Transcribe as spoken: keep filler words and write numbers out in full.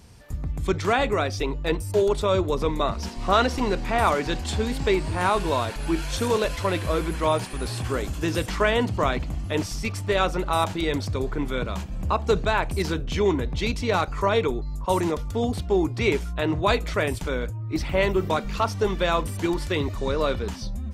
For drag racing, an auto was a must. Harnessing the power is a two-speed power glide with two electronic overdrives for the street. There's a trans brake and six thousand R P M stall converter. Up the back is a Jun G T R cradle holding a full spool diff, and weight transfer is handled by custom valved Bilstein coilovers.